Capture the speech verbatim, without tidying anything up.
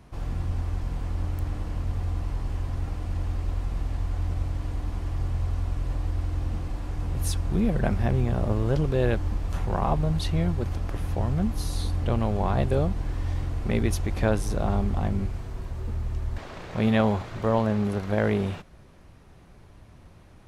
It's weird, I'm having a little bit of problems here with the performance. Don't know why though. Maybe it's because um, I'm... Well, you know, Berlin is a very